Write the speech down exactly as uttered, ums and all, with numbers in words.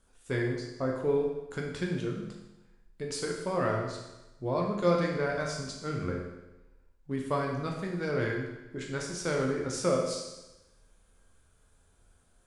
Things I call contingent, insofar as, while regarding their essence only, we find nothing therein which necessarily asserts